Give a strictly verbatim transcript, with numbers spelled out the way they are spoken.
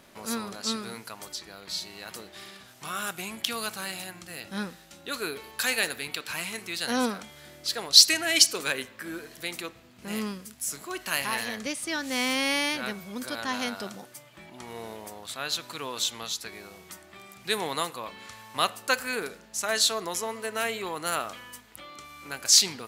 もそうだし、うんうん、文化も違うし、あとまあ勉強が大変で、うん、よく海外の勉強大変って言うじゃないですか、うん、しかもしてない人が行く勉強ね、うん、すごい大変大変ですよね。でも本当大変と思う。もう最初苦労しましたけど、でもなんか全く最初望んでないようななんか進路